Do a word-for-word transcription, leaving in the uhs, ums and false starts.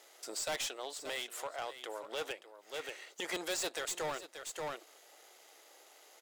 and sectionals made for outdoor living. You can visit their store in